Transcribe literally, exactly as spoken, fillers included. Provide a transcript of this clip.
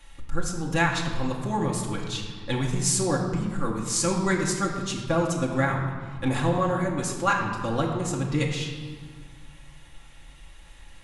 But Percival dashed upon the foremost witch, and with his sword beat her with so great a stroke that she fell to the ground, and the helm on her head was flattened to the likeness of a dish.